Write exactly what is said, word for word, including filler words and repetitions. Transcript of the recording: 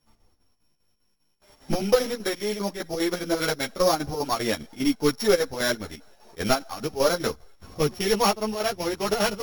മുംബൈയിലും ഡൽഹിയിലുമൊക്കെ പോയി വരുന്നവരുടെ മെട്രോ അനുഭവം അറിയാൻ ഇനി കൊച്ചി വരെ പോയാൽ മതി. എന്നാൽ അത് പോരല്ലോ, കൊച്ചിയിൽ മാത്രം പോരാ, കോഴിക്കോട്